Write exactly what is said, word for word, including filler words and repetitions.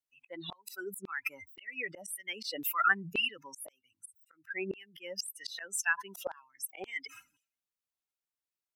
Then Whole Foods Market. They're your destination for unbeatable savings, from premium gifts to show-stopping flowers and